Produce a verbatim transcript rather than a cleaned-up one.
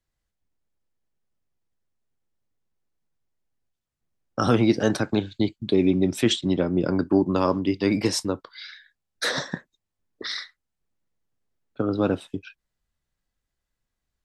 Aber mir geht einen Tag nicht, nicht gut, ey, wegen dem Fisch, den die da mir angeboten haben, den ich da gegessen habe. Ich glaube, das war der Fisch.